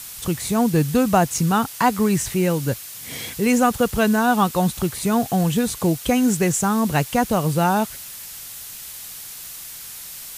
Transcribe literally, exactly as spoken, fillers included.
construction de deux bâtiments à Greasefield. Les entrepreneurs en construction ont jusqu'au quinze décembre à quatorze heures